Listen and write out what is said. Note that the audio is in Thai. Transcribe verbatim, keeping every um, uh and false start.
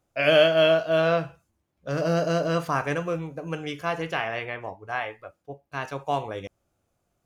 เออ ๆ ๆ เออ ๆ ๆ ๆ ฝากด้วยนะมึง แล้วมันมีค่าใช้จ่ายอะไรยังไงบอกกูได้ แบบพวกค่าเช่ากล้อง อะไรเงี้ย